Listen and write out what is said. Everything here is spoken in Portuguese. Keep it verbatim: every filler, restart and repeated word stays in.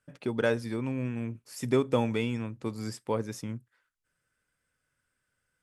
Porque o Brasil não, não se deu tão bem em todos os esportes assim.